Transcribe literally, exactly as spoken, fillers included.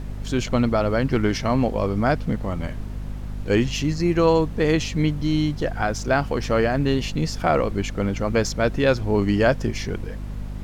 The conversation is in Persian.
حفظش کنه، بنابراین جلوی شما مقاومت میکنه. داری چیزی رو بهش میگی که اصلا خوشایندش نیست خرابش کنه، چون قسمتی از هویتش شده.